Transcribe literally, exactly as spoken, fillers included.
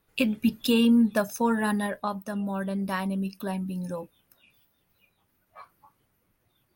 It became the forerunner of the modern dynamic climbing rope.